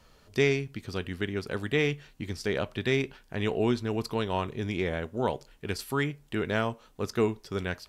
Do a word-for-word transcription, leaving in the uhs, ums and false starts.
day, because I do videos every day. You can stay up to date and you'll always know what's going on in the A I world. It is free. Do it now. Let's go to the next